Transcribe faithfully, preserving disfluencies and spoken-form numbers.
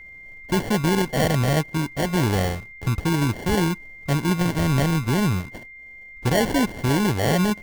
Distributed automatically everywhere, completely free, and even in many games. Did I say free, Ramek?